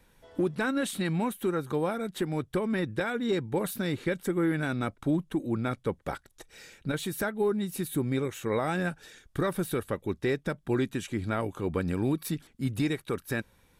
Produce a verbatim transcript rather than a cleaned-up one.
U današnjem Mostu razgovarat ćemo o tome da li je Bosna i Hercegovina na putu u NATO pakt. Naši sagovornici su Miloš Rolaja, profesor Fakulteta političkih nauka u Banja Luci i direktor Centra